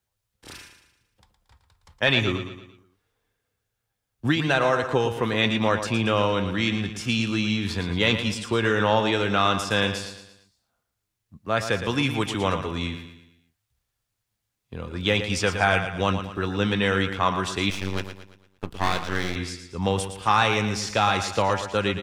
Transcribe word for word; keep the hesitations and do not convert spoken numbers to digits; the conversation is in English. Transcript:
Anywho, reading that article from Andy Martino and reading the tea leaves and Yankees Twitter and all the other nonsense, like I said, believe what you want to believe. You know, the Yankees have had one preliminary conversation with the Padres, the most pie-in-the-sky, star-studded